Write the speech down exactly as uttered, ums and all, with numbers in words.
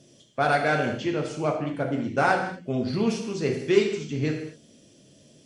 para garantir a sua aplicabilidade com justos efeitos de